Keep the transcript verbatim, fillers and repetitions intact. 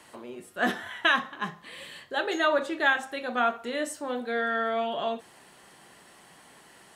Let me know what you guys think about this one, girl. Okay.